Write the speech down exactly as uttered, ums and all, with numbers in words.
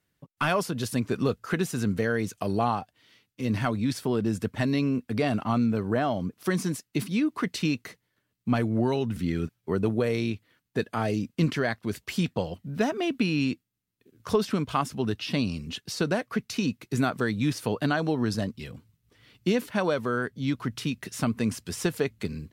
I also just think that, look, criticism varies a lot in how useful it is, depending, again, on the realm. For instance, if you critique my worldview or the way that I interact with people, that may be close to impossible to change. So that critique is not very useful, and I will resent you. If, however, you critique something specific and